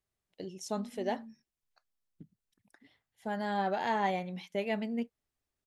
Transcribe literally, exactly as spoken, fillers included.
الصنف ده. فأنا بقى يعني محتاجة منِّك